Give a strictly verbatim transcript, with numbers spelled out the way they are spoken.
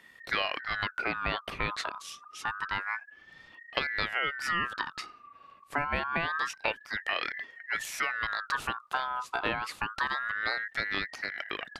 Yeah, you would unlock hatches, said the devil. I never observed it, for my mind is occupied with so many different things that I was forgetting the main thing I came about.